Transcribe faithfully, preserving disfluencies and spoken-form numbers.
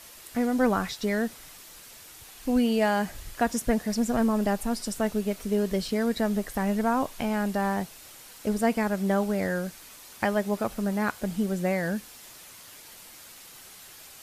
I remember last year we uh, got to spend Christmas at my mom and dad's house just like we get to do this year, which I'm excited about. And uh, it was like out of nowhere. I like woke up from a nap and he was there.